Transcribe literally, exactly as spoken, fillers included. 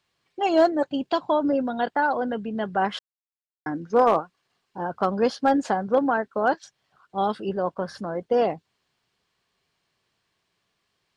Ngayon, nakita ko may mga tao na binabash Sandro, uh, Congressman Sandro Marcos of Ilocos Norte.